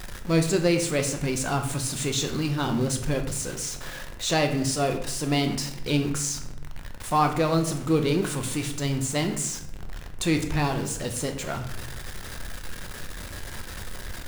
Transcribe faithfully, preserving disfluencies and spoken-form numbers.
Most of these recipes are for sufficiently harmless purposes. Shaving soap, cement, inks, five gallons of good ink for fifteen cents, tooth powders, et cetera.